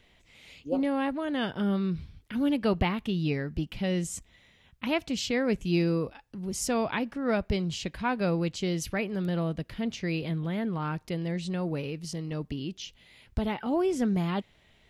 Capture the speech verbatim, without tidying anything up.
Yep. You know, I want to um, I want to go back a year because I have to share with you. So I grew up in Chicago, which is right in the middle of the country and landlocked, and there's no waves and no beach. But I always imagined